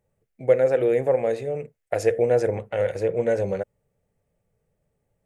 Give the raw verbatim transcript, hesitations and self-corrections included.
Buena salud de información. Hace una, serma- hace una semana